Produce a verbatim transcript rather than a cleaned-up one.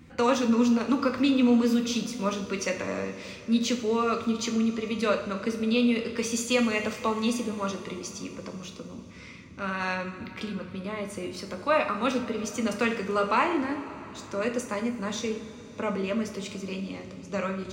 Тоже нужно, ну, как минимум изучить. Может быть, это ничего ни к чему не приведет, но к изменению экосистемы это вполне себе может привести, потому что, ну, климат меняется и все такое, а может привести настолько глобально, что это станет нашей проблемой с точки зрения там, здоровья